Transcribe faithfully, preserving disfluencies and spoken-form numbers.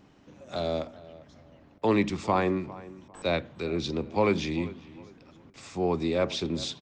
uh, only to find that there is an apology for the absence